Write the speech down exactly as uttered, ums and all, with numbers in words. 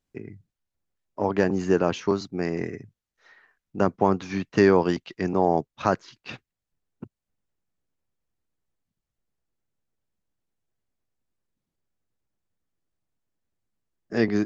et organiser la chose, mais d'un point de vue théorique et non pratique. Ex-